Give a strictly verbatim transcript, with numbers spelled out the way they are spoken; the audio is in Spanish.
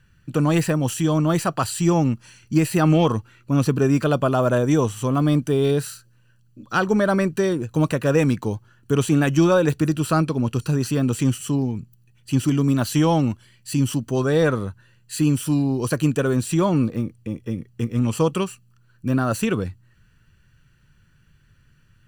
No hay esa emoción, no hay esa pasión y ese amor cuando se predica la palabra de Dios. Solamente es algo meramente como que académico, pero sin la ayuda del Espíritu Santo, como tú estás diciendo, sin su, sin su iluminación, sin su poder, sin su, o sea, que intervención en, en, en, en nosotros, de nada sirve.